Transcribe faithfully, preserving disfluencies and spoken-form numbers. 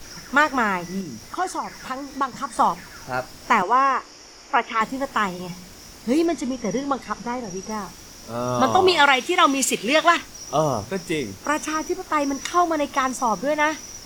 มากมายข้อสอบทั้งบังคับสอบครับแต่ว่าประชาธิปไตยไงเฮ้ยมันจะมีแต่เรื่องบังคับได้เหรอพี่ก้าวมันต้องมีอะไรที่เรามีสิทธิ์เลือกป่ะเออก็จริงประชาธิปไตยมันเข้ามาในการสอบด้วยนะ